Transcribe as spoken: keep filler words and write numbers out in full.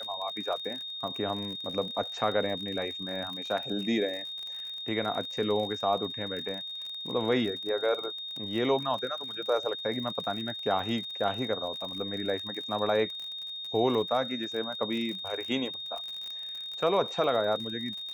माँ बाप ही चाहते हैं हम कि हम मतलब अच्छा करें अपनी लाइफ में, हमेशा हेल्दी रहें, ठीक है ना, अच्छे लोगों के साथ उठें बैठें। मतलब वही है कि अगर ये लोग ना होते ना तो मुझे तो ऐसा लगता है कि मैं पता नहीं मैं क्या ही क्या ही कर रहा होता, मतलब मेरी लाइफ में कितना बड़ा एक होल होता कि जिसे मैं कभी भर ही नहीं पाता। चलो अच्छा लगा यार मुझे कि